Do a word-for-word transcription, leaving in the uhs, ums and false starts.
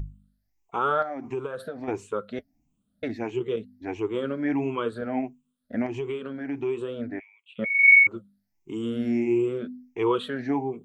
Ah, o The Last of Us, só que já joguei. Já joguei o número um, mas eu não, eu não joguei o número dois ainda. Eu não tinha jogado. E eu achei o jogo